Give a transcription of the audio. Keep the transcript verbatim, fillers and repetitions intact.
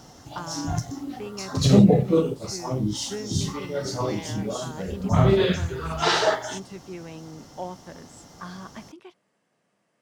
uh, being able to, to Zoom meetings where uh, independent journalists interviewing authors. Uh, I think it